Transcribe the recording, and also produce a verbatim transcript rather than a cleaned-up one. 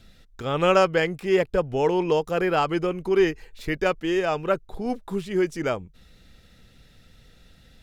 কানাড়া ব্যাঙ্কে একটা বড় লকারের আবেদন করে সেটা পেয়ে আমরা খুব খুশি হয়েছিলাম।